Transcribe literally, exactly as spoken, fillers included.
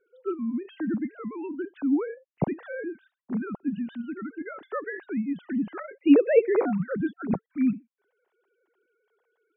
make sure to mix up a little bit to it because those the juices are going to pick out strawberries they use freeze dried. See you later. I'll this for the feet.